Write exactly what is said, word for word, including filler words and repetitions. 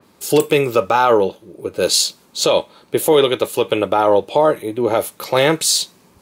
flipping the barrel with this. So, before we look at the flipping the barrel part, you do have clamps